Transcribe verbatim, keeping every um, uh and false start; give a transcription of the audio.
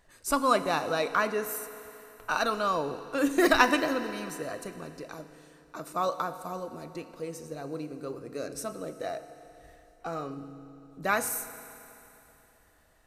Something like that. Like, I just, I don't know. I think that's what the meme said. I take my dick, I, I, follow, I followed my dick places that I wouldn't even go with a gun. Something like that. Um, that's,